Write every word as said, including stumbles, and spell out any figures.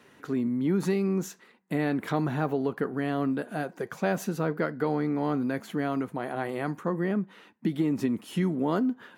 musings, and come have a look around at the classes I've got going on. The next round of my I A M program begins in Q one